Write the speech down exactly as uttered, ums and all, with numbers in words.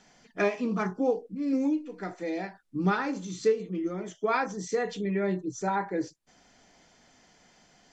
é, embarcou muito café, mais de seis milhões, quase sete milhões de sacas